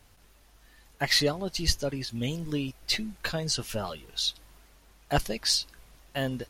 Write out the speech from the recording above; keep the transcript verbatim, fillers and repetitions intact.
Axiology studies mainly two kinds of values: ethics and